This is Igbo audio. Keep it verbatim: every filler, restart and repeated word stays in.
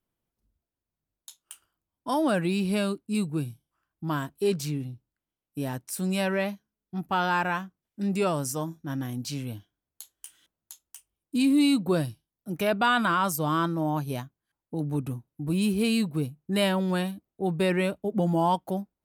Ọ nwere ihe igwe ma ejiri ya tụnyere mpaghara ndị ọzọ na Naịjirịa. Ihu igwe nke ebe a na-azụ anụ ọhịa obodo bụ ihe igwe na-enwe obere okpomọkụ